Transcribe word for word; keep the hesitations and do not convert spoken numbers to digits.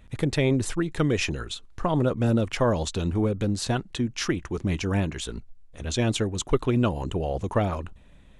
It contained three commissioners, prominent men of Charleston who had been sent to treat with Major Anderson, and his answer was quickly known to all the crowd.